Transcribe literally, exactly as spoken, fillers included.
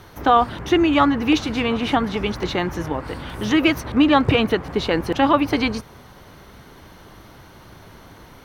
To trzy miliony dwieście dziewięćdziesiąt dziewięć tysięcy złotych. Żywiec milion pięćset tysięcy. Czechowice-Dziedzice